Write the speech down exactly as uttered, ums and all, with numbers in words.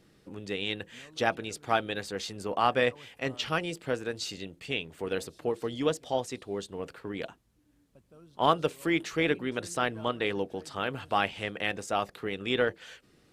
Moon Jae-in, Japanese Prime Minister Shinzo Abe, and Chinese President Xi Jinping for their support for U S policy towards North Korea. On the free trade agreement signed Monday local time by him and the South Korean leader,